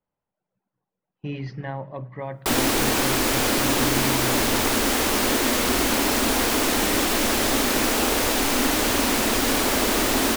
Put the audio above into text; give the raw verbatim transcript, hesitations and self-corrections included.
He is now a broadcaster for